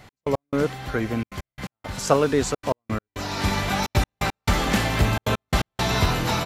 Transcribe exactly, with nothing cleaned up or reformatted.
along the route, or even facilities along the route.